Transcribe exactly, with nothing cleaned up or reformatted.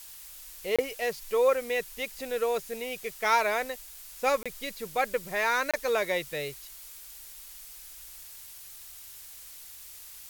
एहि स्टोरमे तीक्ष्ण रोशनीक कारण सब किछु बड्ड भयानक लगैत अछि।